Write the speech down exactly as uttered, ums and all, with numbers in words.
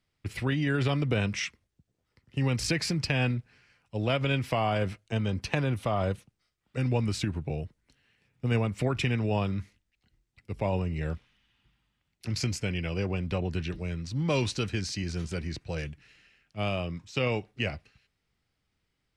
three years on the bench. He went six and ten, eleven and five, and then ten and five, and won the Super Bowl. Then they went fourteen and one the following year. And since then, you know, they win double-digit wins most of his seasons that he's played. Um, so, yeah.